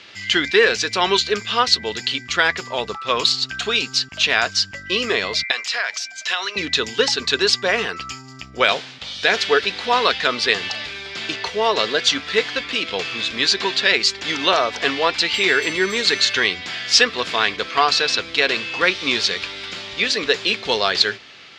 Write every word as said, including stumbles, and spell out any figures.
Truth is, it's almost impossible to keep track of all the posts, tweets, chats, emails, and texts telling you to listen to this band. Well, that's where Equala comes in. Equala lets you pick the people whose musical taste you love and want to hear in your music stream, simplifying the process of getting great music. Using the equalizer,